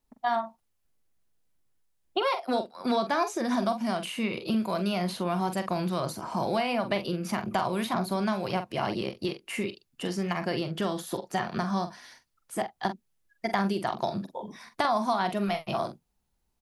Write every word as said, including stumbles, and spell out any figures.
嗯，因为我我当时很多朋友去英国念书，然后在工作的时候，我也有被影响到。我就想说，那我要不要也也去，就是拿个研究所这样，然后在呃在当地找工作。但我后来就没有，